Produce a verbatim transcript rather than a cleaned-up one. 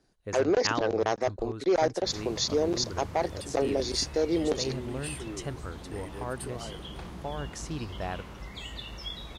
El mestre Anglada complia altres funcions a part del magisteri musical.